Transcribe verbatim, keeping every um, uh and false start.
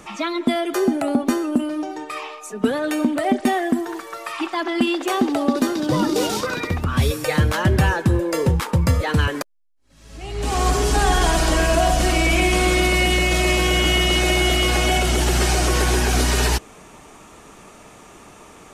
Jangan terburu-buru, sebelum bertemu kita beli jamu dulu. Main jangan ragu, jangan.